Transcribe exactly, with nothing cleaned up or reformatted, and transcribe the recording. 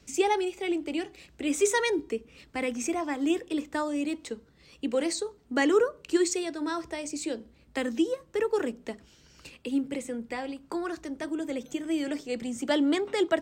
Decía la ministra del Interior precisamente para que hiciera valer el Estado de Derecho. Y por eso valoro que hoy se haya tomado esta decisión, tardía pero correcta. Es impresentable cómo los tentáculos de la izquierda ideológica y principalmente del Partido